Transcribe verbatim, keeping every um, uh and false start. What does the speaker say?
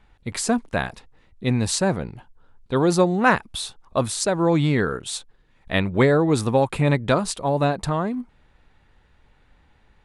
except that, in the seven, there was a lapse of several years. And where was the volcanic dust all that time?